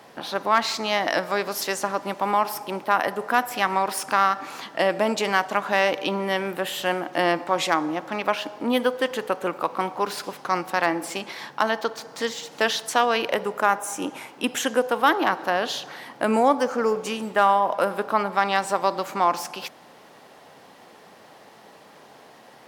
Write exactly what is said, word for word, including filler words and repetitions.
że właśnie w województwie zachodniopomorskim ta edukacja morska będzie na trochę innym, wyższym poziomie, ponieważ nie dotyczy to tylko konkursów, konferencji, ale to dotyczy też całej edukacji i przygotowania też młodych ludzi do wykonywania zawodów morskich.